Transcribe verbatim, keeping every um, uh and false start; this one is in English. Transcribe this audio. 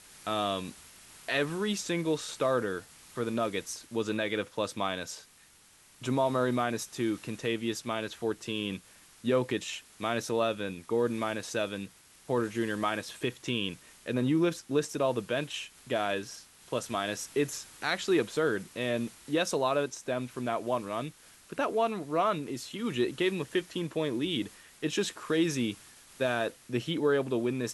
Um, every single starter for the Nuggets was a negative plus minus. Jamal Murray minus two, Kentavious minus fourteen, Jokic minus eleven, Gordon minus seven, Porter Junior minus fifteen. And then you list, listed all the bench guys plus minus. It's actually absurd. And yes, a lot of it stemmed from that one run, but that one run is huge. It gave them a fifteen-point lead. It's just crazy that the Heat were able to win this